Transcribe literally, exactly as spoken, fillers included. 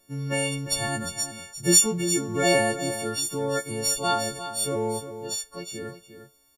Maintain. This will be rare if your store is live, so like here, here.